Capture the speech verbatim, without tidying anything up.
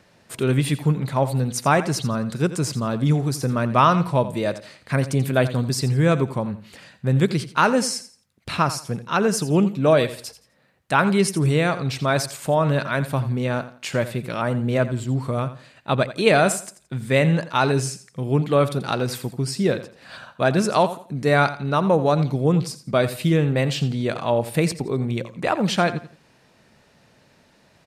Oder wie viele Kunden kaufen ein zweites Mal, ein drittes Mal? Wie hoch ist denn mein Warenkorbwert? Kann ich den vielleicht noch ein bisschen höher bekommen? Wenn wirklich alles passt, wenn alles rund läuft, dann gehst du her und schmeißt vorne einfach mehr Traffic rein, mehr Besucher. Aber erst, wenn alles rund läuft und alles fokussiert. Weil das ist auch der Number One Grund bei vielen Menschen, die auf Facebook irgendwie Werbung schalten.